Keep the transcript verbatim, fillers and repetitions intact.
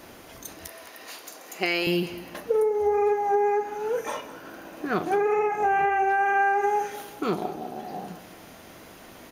Hey. Oh. Oh.